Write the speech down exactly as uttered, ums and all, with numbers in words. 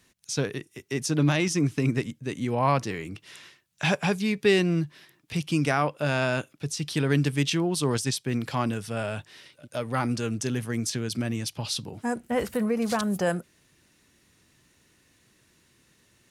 So it, it's an amazing thing that that you are doing. H- have you been picking out uh, particular individuals, or has this been kind of uh, a random delivering to as many as possible? Um, it's been really random.